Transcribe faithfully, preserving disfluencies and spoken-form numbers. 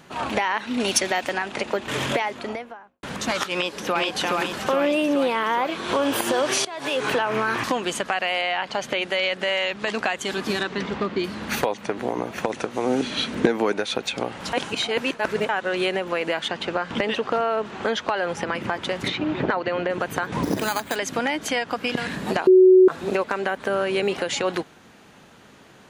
Da, niciodată n-am trecut pe altundeva. Ce ai primit tu aici? Un liniar, un suc și o diplomă. Cum vi se pare această idee de educație rutieră pentru copii? Foarte bună, foarte bună. Nevoie de așa ceva. Și e nevoie de așa ceva, pentru că în școală nu se mai face și n-au de unde învăța. Dumneavoastră le spuneți copiilor? Da. Deocamdată e mică și o duc.